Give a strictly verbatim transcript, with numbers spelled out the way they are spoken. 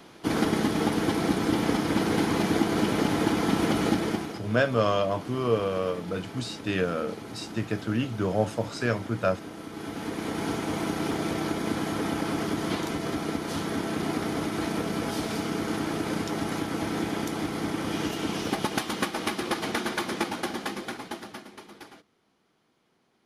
Pour même, heu, un peu, heu, bah, du coup, si tu es, heu, si tu es catholique, de renforcer un peu ta